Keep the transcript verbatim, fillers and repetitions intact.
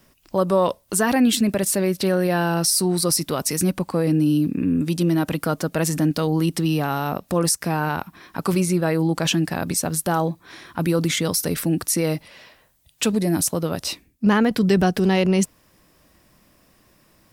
Lebo zahraniční predstavitelia sú zo situácie znepokojení. Vidíme napríklad prezidentov Litvy a Poľska, ako vyzývajú Lukašenka, aby sa vzdal, aby odišiel z tej funkcie. Čo bude nasledovať? Máme tu debatu na jednej